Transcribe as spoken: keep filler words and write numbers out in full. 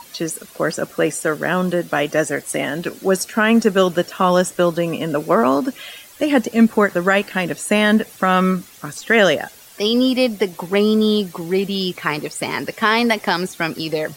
which is, of course, a place surrounded by desert sand, was trying to build the tallest building in the world, they had to import the right kind of sand from Australia. They needed the grainy, gritty kind of sand, the kind that comes from either